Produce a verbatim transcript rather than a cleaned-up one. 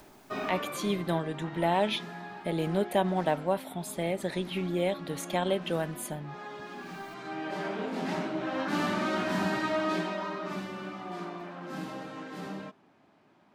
Active dans le doublage, elle est notamment la voix française régulière de Scarlett Johansson.